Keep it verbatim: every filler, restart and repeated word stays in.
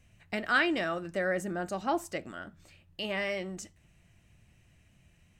And I know that there is a mental health stigma. And